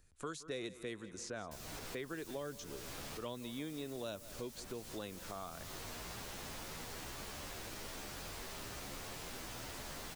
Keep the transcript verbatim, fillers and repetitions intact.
First day it favored the South, favored it largely, but on the Union left, hope still flamed high.